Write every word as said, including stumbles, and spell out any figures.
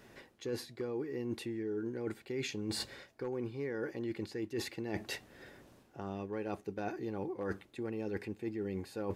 just go into your notifications, go in here, and you can say disconnect uh, right off the bat, you know, or do any other configuring. So